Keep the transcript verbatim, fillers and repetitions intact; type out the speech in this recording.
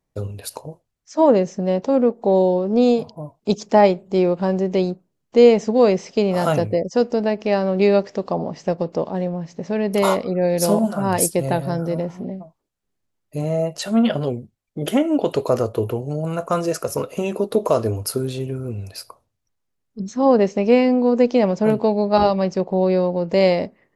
るんですか？そうですね。トルコにあ、行きたいっていう感じで行って、すごい好きになっはい。ちゃって、ちょっとだけあの留学とかもしたことありまして、それでいあ、ろいろ、そうなんではい、行けたすね。感じですね。えー、ちなみに、あの、言語とかだとどんな感じですか？その英語とかでも通じるんですか？そうですね。言語的にはもうトはい。ルコ語が、まあ一応公用語で、